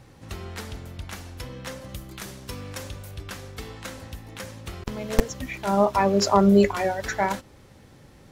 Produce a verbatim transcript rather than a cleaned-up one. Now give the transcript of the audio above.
My name is Michelle. I was on the I R track.